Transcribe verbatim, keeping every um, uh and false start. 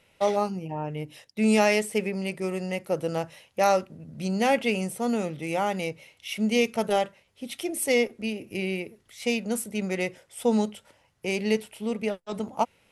Yalan yani. Dünyaya sevimli görünmek adına ya binlerce insan öldü yani şimdiye kadar hiç kimse bir e, şey nasıl diyeyim böyle somut elle tutulur bir adım atmadı.